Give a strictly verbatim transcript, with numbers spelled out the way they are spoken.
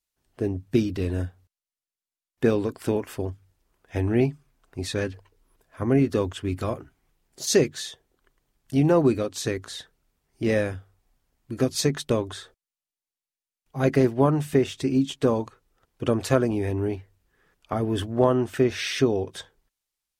then be dinner. Bill looked thoughtful. "Henry," he said, "how many dogs we got?" "Six. You know we got six." "Yeah, we got six dogs. I gave one fish to each dog, but I'm telling you, Henry, I was one fish short."